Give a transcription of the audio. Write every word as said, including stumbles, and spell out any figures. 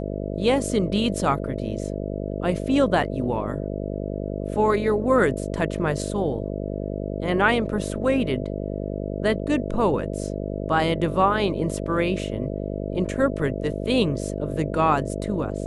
Yes, indeed, Socrates, I feel that you are, for your words touch my soul, and I am persuaded that good poets, by a divine inspiration, interpret the things of the gods to us.